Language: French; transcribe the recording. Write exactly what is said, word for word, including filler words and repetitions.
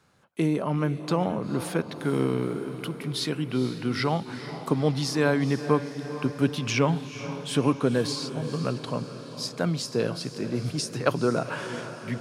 Et en même temps, le fait que toute une série de, de gens, comme on disait à une époque, de petites gens, se reconnaissent en Donald Trump. C'est un mystère, c'était les mystères de la, du